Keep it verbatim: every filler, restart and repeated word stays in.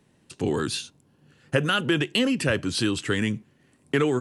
Force had not been to any type of SEALs training in over